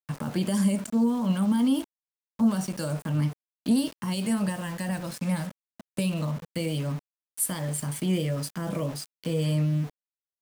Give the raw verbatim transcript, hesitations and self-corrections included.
las papitas de tubo, unos maní, un vasito de fernet. Y ahí tengo que arrancar a cocinar. Tengo, te digo, salsa, fideos, arroz, eh,